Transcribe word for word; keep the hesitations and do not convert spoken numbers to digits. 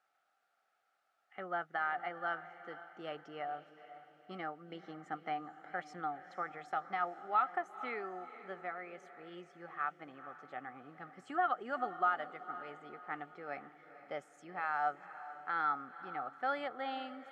I love that. I love the, the idea of, you know, making something personal towards yourself. Now, walk us through the various ways you have been able to generate income, because you have you have a lot of different ways that you're kind of doing this. You have, um, you know, affiliate links.